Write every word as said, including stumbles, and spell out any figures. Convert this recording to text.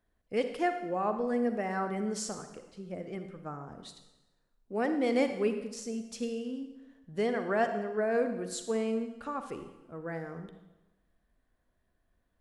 It kept wobbling about in the socket he had improvised. One minute we could see tea, then a rut in the road would swing coffee around.